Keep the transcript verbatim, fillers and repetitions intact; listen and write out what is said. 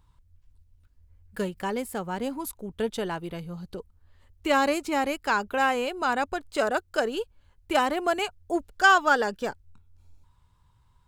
ગઈકાલે સવારે હું સ્કૂટર ચલાવી રહ્યો હતો ત્યારે જ્યારે કાગડાએ મારા પર ચરક કરી ત્યારે મને ઉબકા આવવા લાગ્યા.